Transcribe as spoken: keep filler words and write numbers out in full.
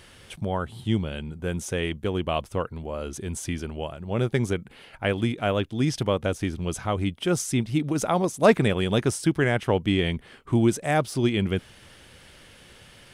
more human than, say, Billy Bob Thornton was in season one. One of the things that I le- I liked least about that season was how he just seemed, he was almost like an alien, like a supernatural being who was absolutely invincible.